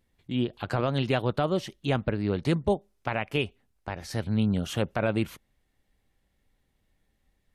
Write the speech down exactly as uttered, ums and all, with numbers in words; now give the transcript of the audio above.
y acaban el día agotados y han perdido el tiempo. ¿Para qué? Para ser niños, para disfrutar.